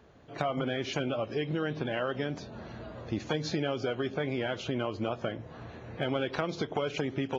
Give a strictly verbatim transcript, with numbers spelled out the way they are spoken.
Combination of ignorant and arrogant. He thinks he knows everything. He actually knows nothing. And when it comes to questioning people